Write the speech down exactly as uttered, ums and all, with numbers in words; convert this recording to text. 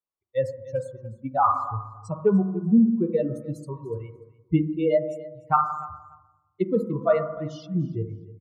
è successo con Picasso, sappiamo comunque che è lo stesso autore, perché è Picasso. E questo lo fa a prescindere